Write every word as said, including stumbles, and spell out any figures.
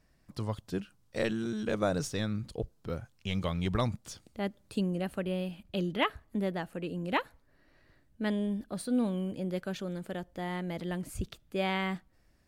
nattevakter, eller være sent oppe en gang iblant. Det er tyngre for de eldre enn det det er for de yngre, men også noen indikasjoner for at det er mer langsiktige